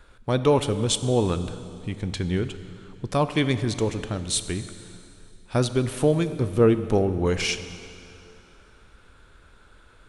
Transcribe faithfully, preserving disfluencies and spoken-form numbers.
My daughter, Miss Morland, he continued, without leaving his daughter time to speak, has been forming a very bold wish.